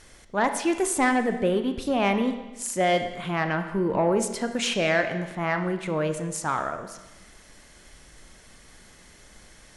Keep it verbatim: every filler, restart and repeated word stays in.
"Let's hear the sound of the baby piano," said Hannah, who always took a share in the family joys and sorrows.